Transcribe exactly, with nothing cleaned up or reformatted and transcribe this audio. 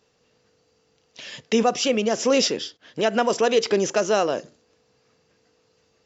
Ты вообще меня слышишь? Ни одного словечка не сказала.